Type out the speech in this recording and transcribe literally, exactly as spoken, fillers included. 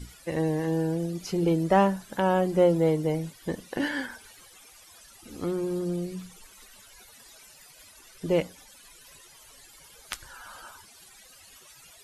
음, 질린다? 아, 네네네. 음, 네.